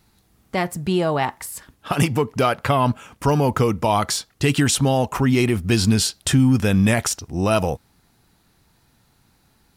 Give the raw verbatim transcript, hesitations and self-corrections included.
That's B O X. honeybook dot com, promo code BOX. Take your small creative business to the next level.